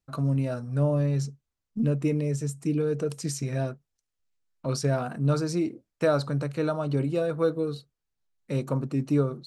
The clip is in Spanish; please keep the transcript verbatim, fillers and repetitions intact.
comunidad no es, no tiene ese estilo de toxicidad. O sea, no sé si te das cuenta que la mayoría de juegos eh, competitivos